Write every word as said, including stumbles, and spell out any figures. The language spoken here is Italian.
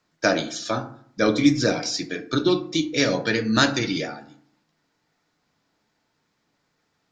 Tariffa da utilizzarsi per prodotti e opere materiali.